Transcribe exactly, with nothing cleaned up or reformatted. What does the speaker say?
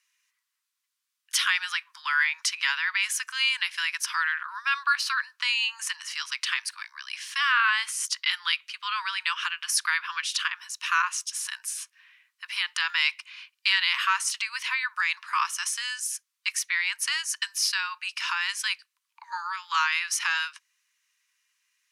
time is like blurring together basically, and I feel like it's harder to remember certain things, and it feels like time's going really fast, and like people don't really know how to describe how much time has passed since the pandemic, and it has to do with how your brain processes experiences. And so because like our lives have